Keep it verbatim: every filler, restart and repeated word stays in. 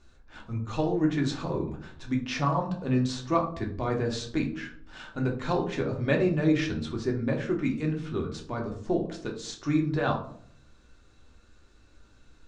and Coleridge's home to be charmed and instructed by their speech, and the culture of many nations was immeasurably influenced by the thought that streamed out.